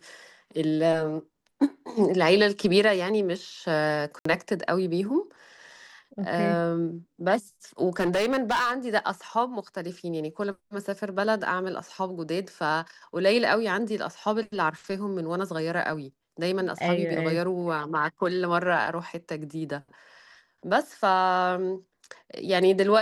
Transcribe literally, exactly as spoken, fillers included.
ال- العيلة الكبيرة يعني مش كونكتد قوي بيهم. اوكي. أم، بس وكان دايما بقى عندي ده اصحاب مختلفين، يعني كل ما اسافر بلد اعمل اصحاب جداد، فقليل قوي عندي الاصحاب اللي عارفاهم من وانا صغيرة قوي. دايما اصحابي ايوه ايوه. بيتغيروا مع كل مرة اروح حتة جديدة. بس ف يعني دلوقتي